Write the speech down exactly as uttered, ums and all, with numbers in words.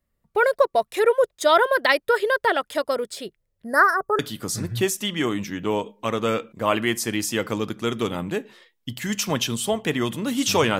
ଆପଣଙ୍କ ପକ୍ଷରୁ ମୁଁ ଚରମ ଦାୟିତ୍ୱହୀନତା lକ୍ଷ୍ୟ କରୁଛି. Na ଆପଣ dakikasını kestiği bir oyuncuydu. O arada galibiyet serisi yakaladıkları dönemde iki üç maçın son periyodunda hiç oynatmadı.